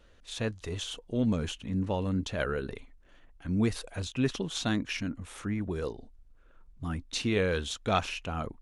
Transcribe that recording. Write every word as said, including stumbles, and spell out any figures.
said this almost involuntarily, and with as little sanction of free will. My tears gushed out.